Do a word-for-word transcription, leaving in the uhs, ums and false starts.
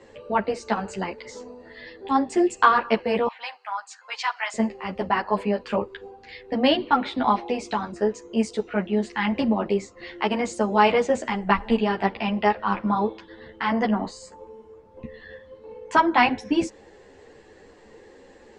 What is tonsillitis? Tonsils are a pair of lymph nodes which are present at the back of your throat. The main function of these tonsils is to produce antibodies against the viruses and bacteria that enter our mouth and the nose. Sometimes these